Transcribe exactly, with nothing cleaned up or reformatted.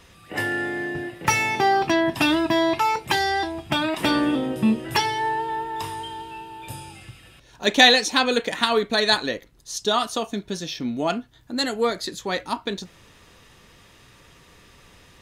Okay, let's have a look at how we play that lick. Starts off in position one, and then it works its way up into